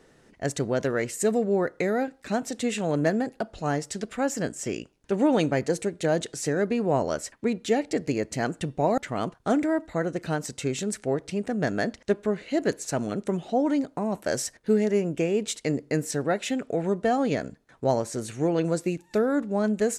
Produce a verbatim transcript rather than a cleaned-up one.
as to whether a Civil War-era constitutional amendment applies to the presidency. The ruling by District Judge Sarah B. Wallace rejected the attempt to bar Trump under a part of the Constitution's fourteenth Amendment that prohibits someone from holding office who had engaged in insurrection or rebellion. Wallace's ruling was the third one this